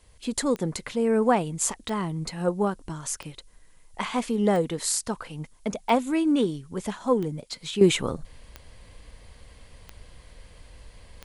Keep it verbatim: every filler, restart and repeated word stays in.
She told them to clear away and sat down to her work-basket, a heavy load of stocking and every knee with a hole in it as usual.